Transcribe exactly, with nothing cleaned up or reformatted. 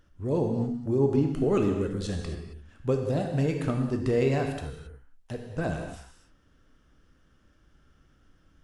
Rome will be poorly represented, but that may come the day after, at Bath.